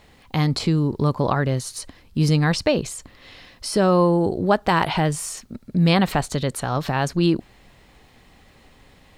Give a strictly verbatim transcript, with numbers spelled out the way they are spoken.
and to local artists using our space. So what that has manifested itself as, we